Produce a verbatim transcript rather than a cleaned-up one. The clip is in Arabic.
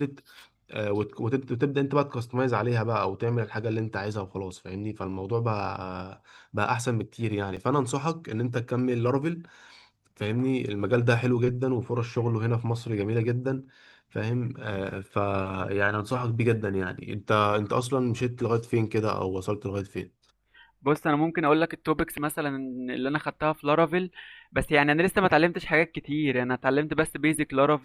تت... آه، وت- وتت- وتبدا انت بقى تكستمايز عليها بقى، او تعمل الحاجه اللي انت عايزها وخلاص، فاهمني؟ فالموضوع بقى بقى احسن بكتير يعني. فانا انصحك ان انت تكمل لارافيل، فاهمني؟ المجال ده حلو جدا، وفرص شغله هنا في مصر جميله جدا، فاهم؟ آه ف يعني انصحك بيه جدا يعني. انت انت اصلا مشيت لغايه فين كده، او وصلت لغايه فين؟ بص انا ممكن اقول لك التوبكس مثلا اللي انا خدتها في لارافيل، بس يعني انا لسه ما اتعلمتش حاجات كتير، انا اتعلمت بس بيزك لارافيل